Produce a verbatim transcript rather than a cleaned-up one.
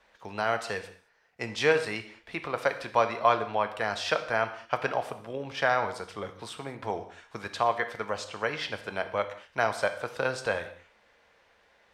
Called Narrative. In Jersey, people affected by the island-wide gas shutdown have been offered warm showers at a local swimming pool, with the target for the restoration of the network now set for Thursday.